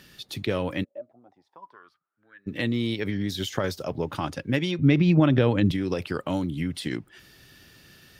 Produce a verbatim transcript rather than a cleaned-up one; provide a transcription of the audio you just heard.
to go and implement these filters when any of your users tries to upload content. Maybe maybe you want to go and do like your own YouTube.